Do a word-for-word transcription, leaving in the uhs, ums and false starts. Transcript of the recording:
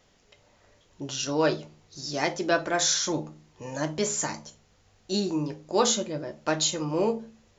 джой я тебя прошу написать инне кошелевой почему